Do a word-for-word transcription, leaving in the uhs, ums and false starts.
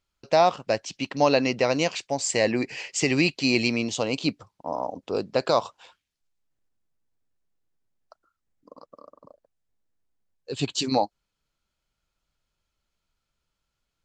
Tard, bah, typiquement l'année dernière, je pense que c'est à lui, c'est lui qui élimine son équipe. On peut être d'accord. Effectivement.